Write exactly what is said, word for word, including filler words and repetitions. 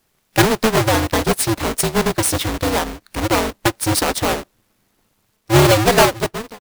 咁亦都會讓第一次投資於呢個市場嘅人感到不知所措。二零一六日本